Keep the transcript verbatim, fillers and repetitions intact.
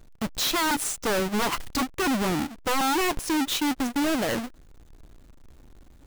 The Chancellor left a good one, though not so cheap as the other.